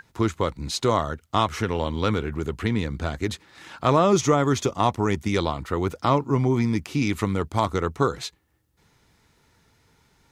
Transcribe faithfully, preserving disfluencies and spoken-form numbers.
Push-button start, optional unlimited with a premium package, allows drivers to operate the Elantra without removing the key from their pocket or purse.